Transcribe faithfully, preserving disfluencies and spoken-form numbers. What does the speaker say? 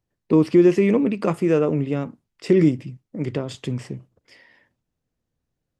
तो उसकी वजह से यू नो मेरी काफ़ी ज़्यादा उंगलियां छिल गई थी गिटार स्ट्रिंग से।